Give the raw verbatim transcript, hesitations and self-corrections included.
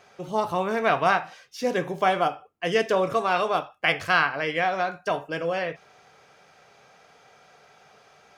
คือพ่อเขาแม่งแบบว่า เชี่ย เดี๋ยวกูไปแบบ ไอ้เหี้ย โจรเข้ามาก็แบบแต่งข่า อะไรอย่างเงี้ย แล้วจบเลยนะเว้ย